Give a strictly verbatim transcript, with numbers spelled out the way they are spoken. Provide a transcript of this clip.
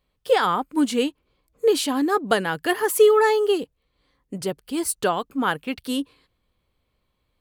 کہ آپ مجھے نشانہ بنا کر ہنسی اڑائیں گے جبکہ اسٹاک مارکیٹ کی